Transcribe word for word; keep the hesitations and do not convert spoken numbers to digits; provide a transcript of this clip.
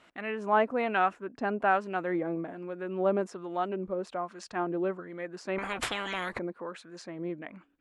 and it is likely enough that ten thousand other young men within the limits of the London post office town delivery made the same hopeful remark in the course of the same evening.